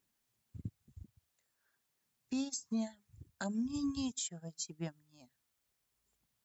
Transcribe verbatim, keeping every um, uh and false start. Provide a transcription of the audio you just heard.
песня а мне нечего тебе мне